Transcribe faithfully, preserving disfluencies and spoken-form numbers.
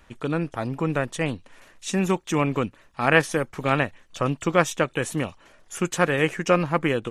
이끄는 반군 단체인 신속지원군 알에스에프 간의 전투가 시작됐으며 수차례의 휴전 합의에도